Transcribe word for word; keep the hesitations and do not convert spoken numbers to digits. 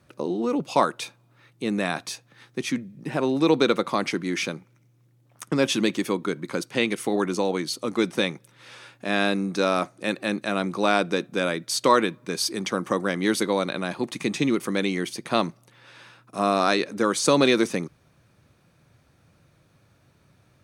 a little part in that, that you had a little bit of a contribution. And that should make you feel good, because paying it forward is always a good thing. And uh, and, and and I'm glad that, that I started this intern program years ago, and, and I hope to continue it for many years to come. Uh, I, there are so many other things.